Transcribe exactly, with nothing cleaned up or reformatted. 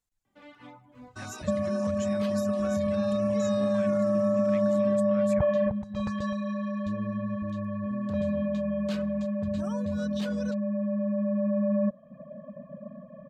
Herzlichen Glückwunsch, Herr Ministerpräsident, und frohe Weihnachten und ein gesundes neues Jahr.